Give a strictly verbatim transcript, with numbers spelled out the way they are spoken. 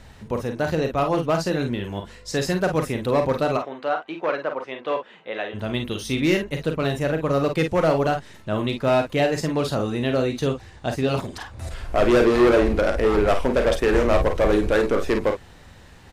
El porcentaje de pagos va a ser el mismo, sesenta por ciento va a aportar la Junta y cuarenta por ciento el Ayuntamiento. Si bien Héctor Palencia ha recordado que por ahora la única que ha desembolsado dinero, ha dicho, ha sido la Junta. A día de hoy la, la Junta de Castilla y León ha aportado al Ayuntamiento el cien por ciento.